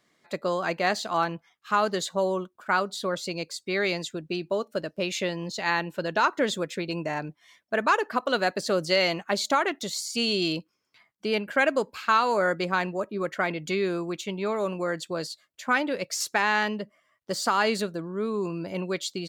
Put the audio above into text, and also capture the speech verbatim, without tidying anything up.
I guess, on how this whole crowdsourcing experience would be both for the patients and for the doctors who are treating them. But about a couple of episodes in, I started to see the incredible power behind what you were trying to do, which in your own words was trying to expand the size of the room in which these